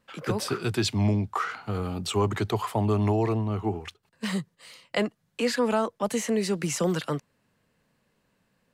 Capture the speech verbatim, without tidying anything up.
Ik ook. Het, het is Munch. Uh, zo heb ik het toch van de Noren uh, gehoord. En eerst en vooral, wat is er nu zo bijzonder aan